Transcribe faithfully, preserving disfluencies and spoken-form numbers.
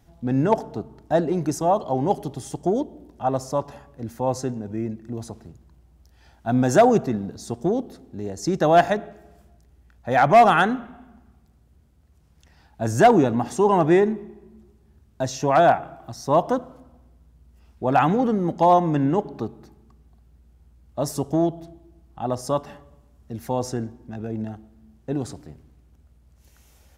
من نقطة الانكسار أو نقطة السقوط على السطح الفاصل ما بين الوسطين. أما زاوية السقوط اللي هي سيتا واحد هي عبارة عن الزاوية المحصورة ما بين الشعاع الساقط والعمود المقام من نقطة السقوط على السطح الفاصل ما بين الوسطين.